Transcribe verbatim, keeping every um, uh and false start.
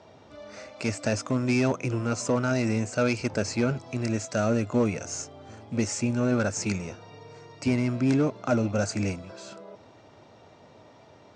que está escondido en una zona de densa vegetación en el estado de Goiás, vecino de Brasilia. Tiene en vilo a los brasileños.